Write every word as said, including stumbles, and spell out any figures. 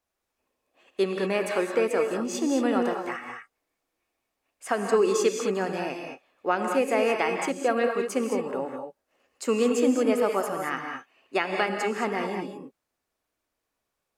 임금의 절대적인 신임을 얻었다. 선조 이십구 년에 왕세자의 난치병을 고친 공으로 중인 신분에서 벗어나 양반 중 하나인